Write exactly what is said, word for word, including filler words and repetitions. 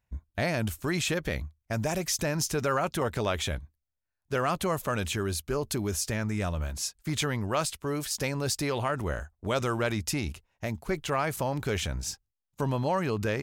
And free shipping, and that extends to their outdoor collection. Their outdoor furniture is built to withstand the elements, featuring rust-proof stainless steel hardware, weather-ready teak, and quick-dry foam cushions. For Memorial Day,